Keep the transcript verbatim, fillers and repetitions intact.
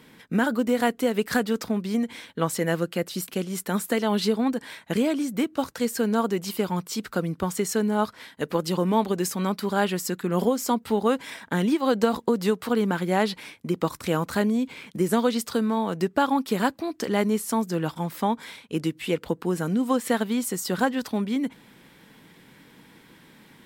Margot Desraté avec Radio Trombine, l'ancienne avocate fiscaliste installée en Gironde, réalise des portraits sonores de différents types comme une pensée sonore pour dire aux membres de son entourage ce que l'on ressent pour eux, un livre d'or audio pour les mariages, des portraits entre amis, des enregistrements de parents qui racontent la naissance de leur enfant et depuis elle propose un nouveau service sur Radio Trombine.